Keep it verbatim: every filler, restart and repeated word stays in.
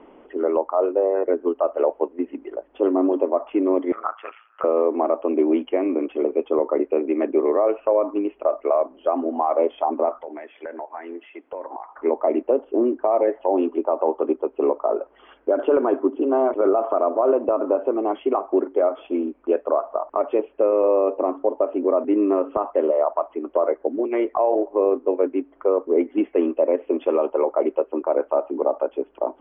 cele locale, rezultatele au fost vizibile. Cel mai multe vaccinuri în acest maraton de weekend, în cele zece localități din mediul rural, s-au administrat la Jammu Mare, Șandra, Tomeș, Lenohain și Tormac, localități în care s-au implicat autoritățile locale. Iar cele mai puține la Saravale, dar de asemenea și la Curtea și Pietroasa. Acest uh, transport asigurat din satele aparținătoare comunei au uh, dovedit că există interes în celelalte localități în care s-a asigurat acest transport.